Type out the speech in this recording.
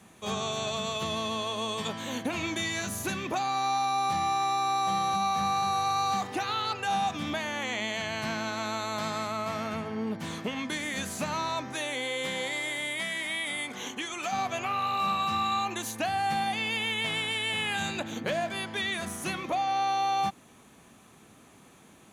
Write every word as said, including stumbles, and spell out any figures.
of be a simple kind of man, be something you love and understand, baby, be a simple